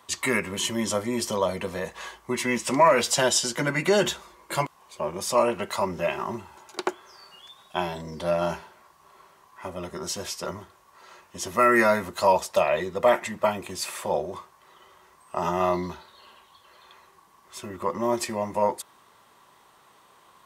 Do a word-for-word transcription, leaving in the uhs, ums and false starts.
It's good, which means I've used a load of it, which means tomorrow's test is going to be good. Come so I decided to come down and uh, have a look at the system. It's a very overcast day. The battery bank is full. Um, so we've got ninety-one volts.